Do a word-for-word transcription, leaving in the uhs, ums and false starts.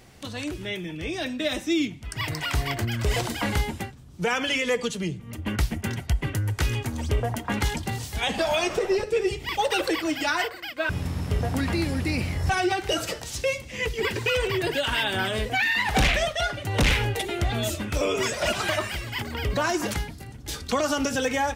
तो सही। नहीं नहीं नहीं, अंडे ऐसी फैमिली के लिए कुछ भी। ओए तेरी तेरी उधर फेंको यार। उल्टी उल्टी यार, डिस्गस्टिंग। गाइस थोड़ा सा अंदर चले गया।